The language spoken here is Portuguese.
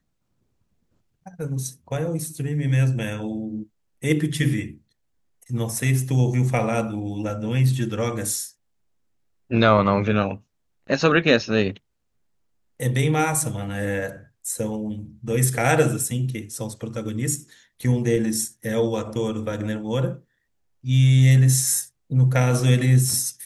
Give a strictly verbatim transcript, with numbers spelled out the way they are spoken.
Cara, não sei qual é o stream mesmo, é o Apple T V. Não sei se tu ouviu falar do Ladrões de Drogas. Não, não vi não. É sobre o que essa daí? É bem massa, mano. É, são dois caras, assim, que são os protagonistas, que um deles é o ator Wagner Moura, e eles, no caso, eles